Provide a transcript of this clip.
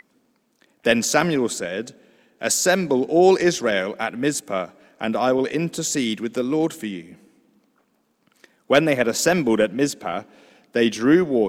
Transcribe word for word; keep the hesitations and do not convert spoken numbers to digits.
Then Samuel said, "Assemble all Israel at Mizpah, and I will intercede with the Lord for you." When they had assembled at Mizpah, they drew